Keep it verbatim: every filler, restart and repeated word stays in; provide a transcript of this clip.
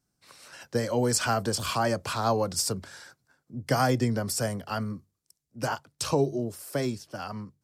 They always have this higher power, some guiding them, saying, I'm that total faith that I'm